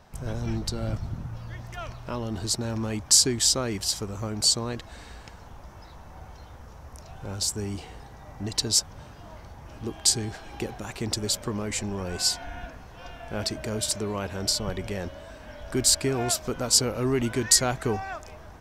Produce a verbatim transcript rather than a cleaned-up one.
And uh, Alan has now made two saves for the home side as the Knitters look to get back into this promotion race. Out it goes to the right hand side again. Good skills, but that's a, a really good tackle.